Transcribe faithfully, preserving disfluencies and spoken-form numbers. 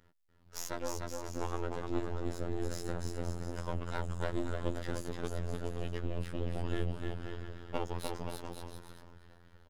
سلام، محمد علی رضایی هستم. میخوام اولین پادکست خودم رو با یک موضوع مهم آغاز کنم.